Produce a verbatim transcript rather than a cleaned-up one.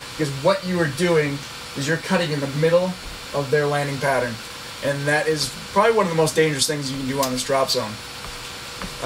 Because what you are doing is you're cutting in the middle of their landing pattern. And that is probably one of the most dangerous things you can do on this drop zone.